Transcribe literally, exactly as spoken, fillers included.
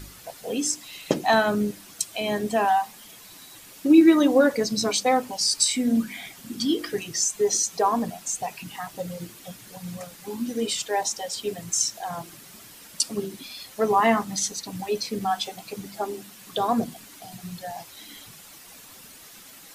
the police. Um, and uh, we really work as massage therapists to decrease this dominance that can happen in, in, when we're really stressed as humans. Um, we rely on this system way too much, and it can become dominant. And uh,